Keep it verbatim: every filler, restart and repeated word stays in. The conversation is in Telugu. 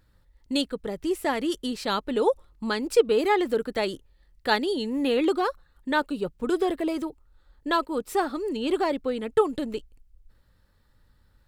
నీకు ప్రతిసారీ ఈ షాపులో మంచి బేరాలు దొరుకుతాయి, కానీ ఇన్నేళ్లుగా నాకు ఎప్పుడూ దొరకలేదు. నాకు ఉత్సాహం నీరుగారిపోయినట్టు ఉంటుంది.